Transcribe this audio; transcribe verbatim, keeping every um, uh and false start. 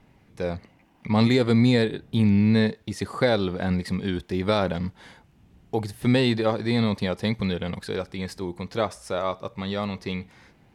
Man lever mer inne i sig själv än liksom ute i världen. Och för mig, det är någonting jag har tänkt på nyligen också, att det är en stor kontrast. Så att, att man gör någonting